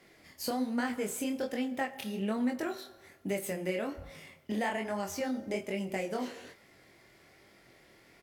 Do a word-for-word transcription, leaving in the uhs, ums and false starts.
Son más de ciento treinta kilómetros de senderos, la renovación de treinta y dos